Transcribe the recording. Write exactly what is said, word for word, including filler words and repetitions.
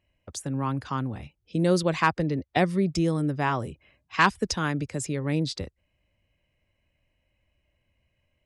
than Ron Conway. He knows what happened in every deal in the Valley, half the time because he arranged it.